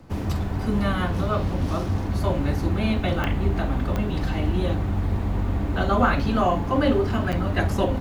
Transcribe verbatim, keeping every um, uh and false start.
คืองานก็แบบผมก็ส่งเรซูเม่ไปหลายที่แต่มันก็ไม่มีใครเรียกแล้วระหว่างที่รอก็ไม่รู้ทำอะไรนอกจากส่ง